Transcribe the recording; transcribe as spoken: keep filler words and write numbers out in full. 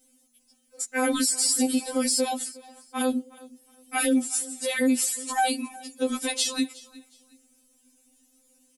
I was thinking to myself, I'm, I'm very frightened of eventually